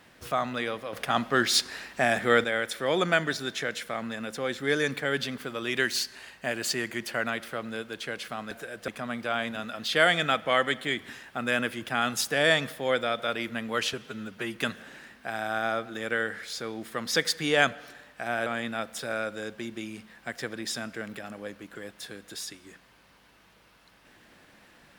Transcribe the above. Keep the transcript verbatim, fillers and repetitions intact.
family of, of campers uh, who are there. It's for all the members of the church family, and it's always really encouraging for the leaders uh, to see a good turnout from the, the church family to, to coming down and, and sharing in that barbecue, and then if you can, staying for that, that evening worship in the Beacon uh, later. So from six p.m. uh, down at uh, the B B Activity Centre in Ganaway, be great to, to see you.